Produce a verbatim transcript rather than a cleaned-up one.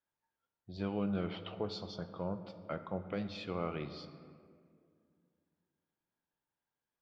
zéro neuf, trois cent cinquante à Campagne-sur-Arize